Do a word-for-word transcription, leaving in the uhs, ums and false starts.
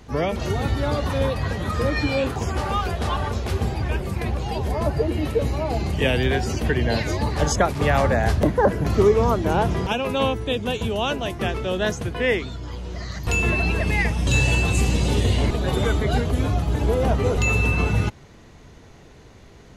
Bro? I love the outfit. Thank you. Oh, thank you so much. Yeah, dude, this is pretty nuts. I just got meowed at. Can we go on that? I don't know if they'd let you on like that, though. That's the thing. Come here. Can I take a picture with you? Yeah, yeah, look.